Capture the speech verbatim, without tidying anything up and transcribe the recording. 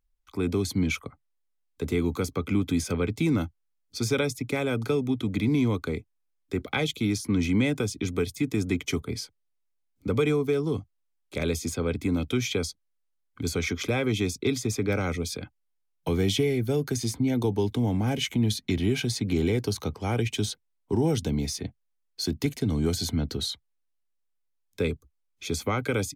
klaidaus miško. Tad jeigu kas pakliūtų į sąvartyną, susirasti kelią atgal būtų gryni juokai. Taip aiškiai jis nužymėtas išbarstytais daikčiukais. Dabar jau vėlu, kelias į sąvartyną tuščias, visos šiukšliavežės ilsėsi garažuose, o vežėjai velkasi sniego baltumo marškinius ir rišasi gėlėtus kaklaraiščius, ruošdamiesi sutikti naujosius metus. Taip, šis vakaras